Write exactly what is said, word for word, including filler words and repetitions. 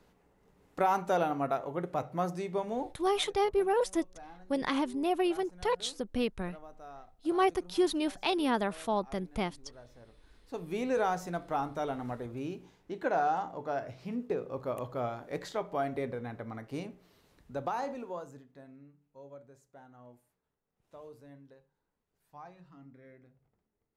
ప్రాంతాలు అన్నమాట. ఒకటి Padma's ద్వీపము. Why should I be roasted when I have never even touched the paper? You might accuse me of any other fault than theft. So వీళ్ళు రాసిన ప్రాంతాలు అన్నమాట ఇవి. ఇక్కడ ఒక హింట్, ఒక ఒక ఎక్స్ట్రా పాయింట్ ఏంటంటే మనకి the Bible was return over the span of thousand five hundred